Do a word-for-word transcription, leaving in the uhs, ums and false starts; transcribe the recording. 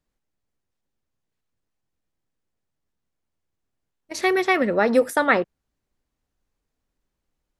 ไม่ใช่ไม่ใช่หมายถึงว่ายุคสมัย